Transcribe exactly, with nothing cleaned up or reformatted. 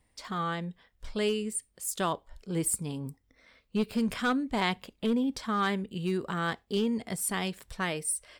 time, please stop listening. You can come back anytime you are in a safe place